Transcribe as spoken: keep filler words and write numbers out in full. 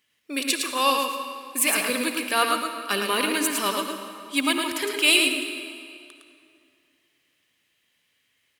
مےٚ چھُ خوف زِ اگر بہٕ کتابہٕ المارِ منٛز تھاوٕ یِمن وۄتھن کیٚمۍ۔